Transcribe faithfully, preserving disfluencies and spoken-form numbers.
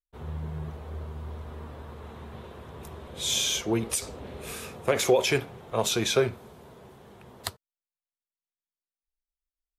Sweet. Thanks for watching. I'll see you soon.